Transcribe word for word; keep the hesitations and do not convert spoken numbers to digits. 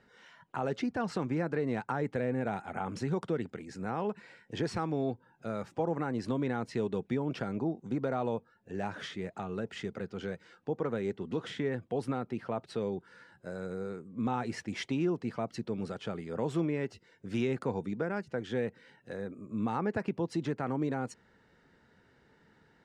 Ale čítal som vyjadrenia aj trénera Ramseyho, ktorý priznal, že sa mu v porovnaní s nomináciou do Pyeongchangu vyberalo ľahšie a lepšie, pretože poprvé je tu dlhšie, pozná tých chlapcov, e, má istý štýl, tí chlapci tomu začali rozumieť, vie, koho vyberať, takže e, máme taký pocit, že tá nominácia